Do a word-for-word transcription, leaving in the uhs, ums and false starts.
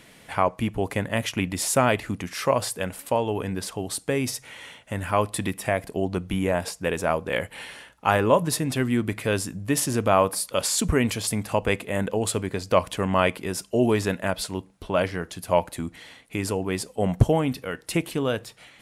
how people can actually decide who to trust and follow in this whole space, and how to detect all the B S that is out there. I love this interview because this is about a super interesting topic, and also because Doctor Mike is always an absolute pleasure to talk to. He's always on point, articulate,